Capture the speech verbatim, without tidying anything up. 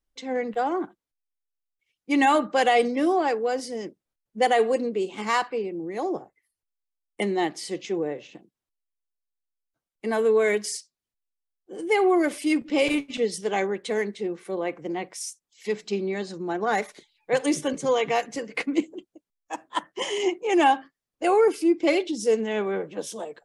turned on, you know, but I knew I wasn't, that I wouldn't be happy in real life in that situation. In other words, there were a few pages that I returned to for like the next fifteen years of my life, or at least until I got to the community. You know, there were a few pages in there where we were just like,